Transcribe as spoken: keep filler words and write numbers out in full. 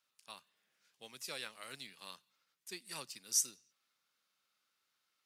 啊，我们教养儿女哈，最要紧的是